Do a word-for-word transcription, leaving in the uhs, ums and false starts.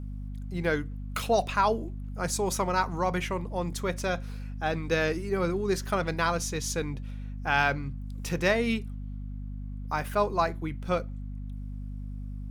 you know, Klopp out. I saw someone out rubbish on, on Twitter, and, uh, you know, all this kind of analysis. And um, today I felt like we put